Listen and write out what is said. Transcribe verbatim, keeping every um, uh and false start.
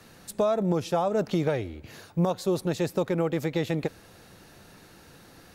इस पर मुशावरत की गई। मखसूस नशिस्तों के नोटिफिकेशन के